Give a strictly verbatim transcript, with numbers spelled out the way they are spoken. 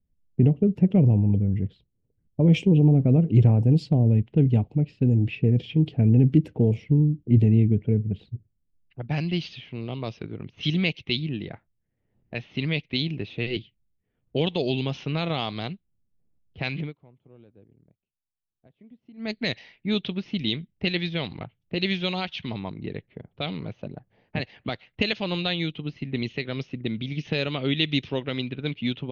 Bir noktada tekrardan bunu döneceksin. Ama işte o zamana kadar iradeni sağlayıp da yapmak istediğin bir şeyler için kendini bir tık olsun ileriye götürebilirsin. Ha, ben de işte şundan bahsediyorum. Silmek değil ya. Ya silmek değil de şey. Orada olmasına rağmen kendimi kontrol edebilmek. Ya çünkü silmek ne? YouTube'u sileyim. Televizyon var. Televizyonu açmamam gerekiyor. Tamam mı mesela? Hani bak telefonumdan YouTube'u sildim, Instagram'ı sildim. Bilgisayarıma öyle bir program indirdim ki YouTube'u